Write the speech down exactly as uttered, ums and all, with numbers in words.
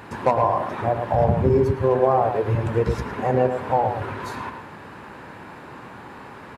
God had always provided him with enough coins.